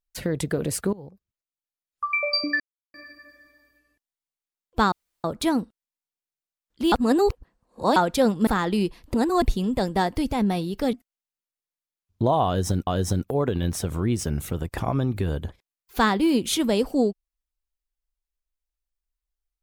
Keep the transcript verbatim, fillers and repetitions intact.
her to go to school. 保证，我保证法律平等地对待每一个。Law is an, is an ordinance of reason for the common good. 法律是维护